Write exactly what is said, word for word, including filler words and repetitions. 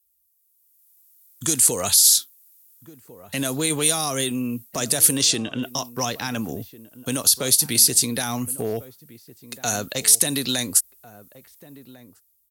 good for us. Good for us. You know, we, we are in, by definition, an upright animal. We're not supposed to be sitting down for uh, extended length, uh, extended length